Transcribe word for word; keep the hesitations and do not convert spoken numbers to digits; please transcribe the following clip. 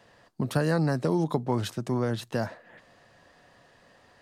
Mutta se on jännä, että ulkopuolista tulee sitä